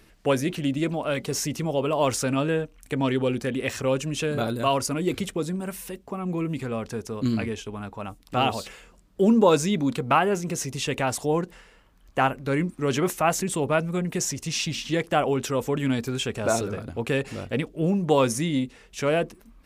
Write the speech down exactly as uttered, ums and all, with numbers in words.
بازی کلیدی م... که سیتی مقابل آرسنال که ماریو بالوتلی اخراج میشه بله. و آرسنال یکیچ بازی میره فکر کنم گل میکل آرتتا اگه اشتباه نکنم. به هر حال اون بازی بود که بعد از اینکه سیتی شکست خورد در داریم راجع به فصلی صحبت میکنیم که سیتی شش یک در اولترافورد یونایتد شکست داده. اوکی بله. یعنی اون بازی شاید